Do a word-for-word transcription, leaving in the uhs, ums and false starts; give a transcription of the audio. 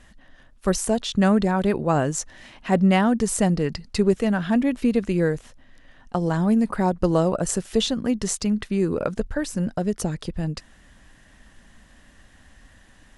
for such no doubt it was, had now descended to within a hundred feet of the earth, allowing the crowd below a sufficiently distinct view of the person of its occupant.